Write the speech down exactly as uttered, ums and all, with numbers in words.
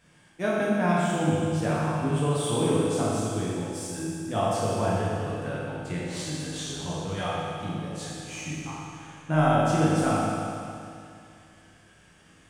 要跟大家说明一下啊，就是说所有的上市柜公司要策划任何的某件事的时候，都要有一定的程序啊。那基本上，